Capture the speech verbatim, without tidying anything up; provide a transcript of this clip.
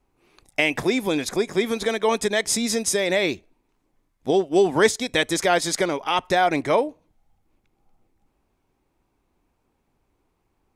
And Cleveland is Cle- Cleveland's going to go into next season saying, hey, we'll we'll risk it that this guy's just going to opt out and go?